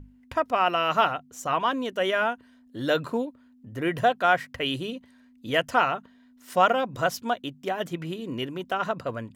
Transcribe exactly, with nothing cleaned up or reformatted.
ठपालाः सामान्यतया लघु, दृढकाष्ठैः, यथा फर, भस्म इत्यादिभिः निर्मिताः भवन्ति।